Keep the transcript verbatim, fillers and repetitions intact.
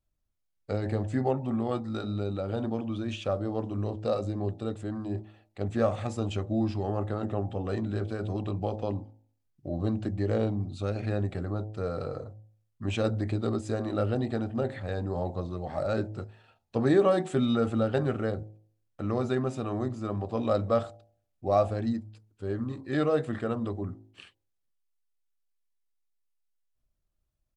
آه، كان في برضو اللي هو ال- ال- الاغاني برضو زي الشعبيه برضو اللي هو بتاع زي ما قلت لك فهمني. كان فيها حسن شاكوش وعمر كمان كانوا مطلعين اللي هي بتاعت عود البطل وبنت الجيران. صحيح يعني كلمات آه، مش قد كده، بس يعني الاغاني كانت ناجحه يعني وعكظ- وحققت. طب ايه رايك في ال- في الاغاني الراب اللي هو زي مثلا ويجز لما طلع البخت وعفاريت؟ فاهمني، ايه رايك في الكلام ده كله؟